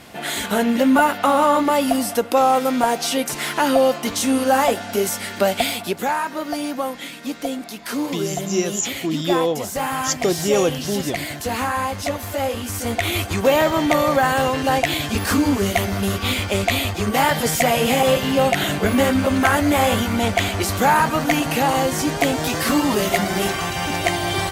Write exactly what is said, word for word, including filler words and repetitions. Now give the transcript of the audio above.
Under my arm, I used up all of my tricks. I hope that you like this, but you probably won't. You think you're cool with me. You got designer to hide your face, and you wear them around like you're cool with me. And you never say hey or remember my name, and it's probably cause you think you're cool with me.